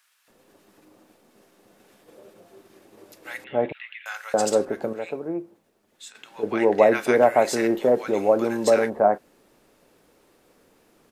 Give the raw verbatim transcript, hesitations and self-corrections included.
Right Android system recovery. So do a wipe data factory reset, your volume button track